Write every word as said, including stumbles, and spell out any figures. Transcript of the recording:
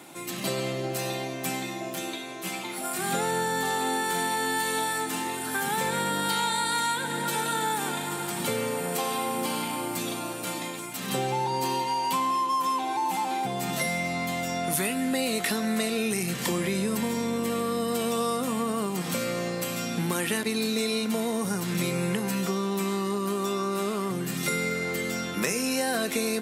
വെൺമേഘം മെല്ലെ പൊഴിയുമോ മഴവില്ലിൽ മോഹം മിന്നുമ്പോൾ മെയ്യാകെ